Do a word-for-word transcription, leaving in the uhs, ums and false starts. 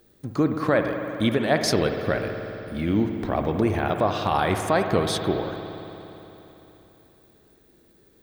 Good credit, even excellent credit. You probably have a high FICO score.